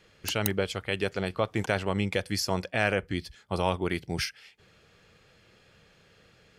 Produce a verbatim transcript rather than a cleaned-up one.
Semmibe, csak egyetlen egy kattintásban, minket viszont elrepít az algoritmus.